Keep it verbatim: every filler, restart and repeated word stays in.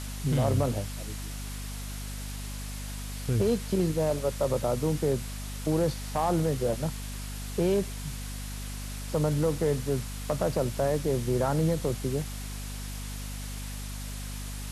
Normal है सारी चीज। एक चीज मैं अलबत्ता बता दूं कि पूरे साल में जो है ना, एक समझ लो कि जो पता चलता है कि वीरानियत होती है